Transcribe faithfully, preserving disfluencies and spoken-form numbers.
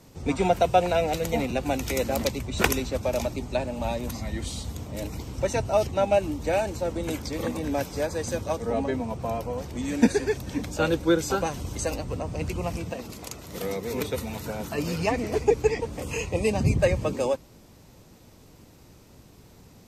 Medyo matabang na ang ano niya, laman, kaya dapat ipisuli siya para matimplahan ng maayos. Maayos. Ayan. Pa-shout out naman dyan, sabi ni Jenny Matias. I shout out. Grabe mga papa. Yun Saan ni Puwersa? Isang apon apa, hindi ko nakita eh. Grabe, what's up mga papa. Ayan. Hindi nakita yung paggawa.